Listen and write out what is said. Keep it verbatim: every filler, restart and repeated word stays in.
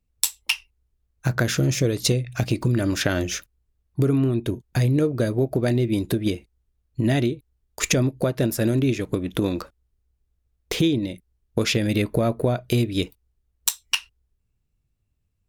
Akashonshoreke ak'ikumi na mushanju. Buri muntu aine obugabe bw'okuba n'ebintu bye, nari kuhikyamu kukwatanisa n'ondiijo kubitunga. Tihaine oshemereire kwakwa ebye.